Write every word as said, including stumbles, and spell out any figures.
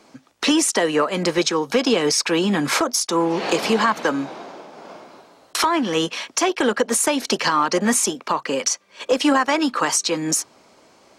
Please stow your individual video screen and footstool if you have them. Finally, take a look at the safety card in the seat pocket. If you have any questions,